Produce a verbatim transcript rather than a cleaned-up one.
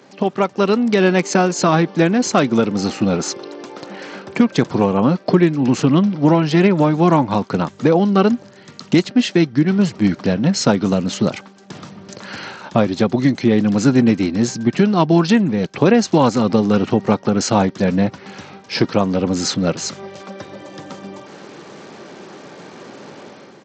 toprakların geleneksel sahiplerine saygılarımızı sunarız. Türkçe programı Kulin ulusunun Wurundjeri Woiwurrung halkına ve onların geçmiş ve günümüz büyüklerine saygılarını sunar. Ayrıca bugünkü yayınımızı dinlediğiniz bütün aborjin ve Torres Boğazı adaları toprakları sahiplerine şükranlarımızı sunarız.